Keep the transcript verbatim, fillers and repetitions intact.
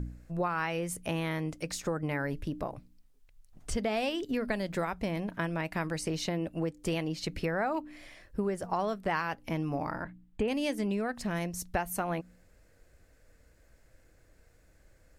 wise, and extraordinary people. Today, you're going to drop in on my conversation with Dani Shapiro, who is all of that and more. Dani is a New York Times bestselling